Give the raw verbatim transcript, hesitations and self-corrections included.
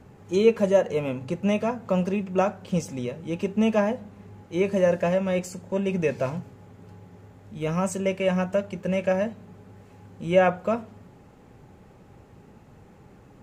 एक हजार M M कितने का कंक्रीट ब्लॉक खींच लिया। ये कितने का है, एक हजार का है। मैं इसको लिख देता हूँ, यहाँ से लेके यहाँ तक कितने का है, ये आपका